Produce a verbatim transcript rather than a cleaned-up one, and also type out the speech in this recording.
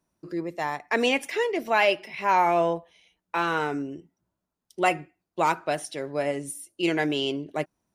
Agree with that. I mean, it's kind of like how, um, like Blockbuster was, you know what I mean? Like